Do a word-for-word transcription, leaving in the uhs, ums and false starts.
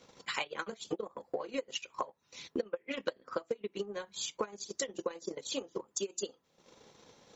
海洋的行动很活跃的时候，那么日本和菲律宾呢关系政治关系呢迅速接近。